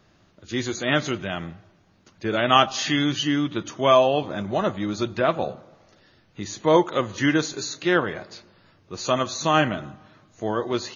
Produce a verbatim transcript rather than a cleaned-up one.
Jesus answered them, "Did I not choose you, the twelve, and one of you is a devil?" He spoke of Judas Iscariot, the son of Simon, for it was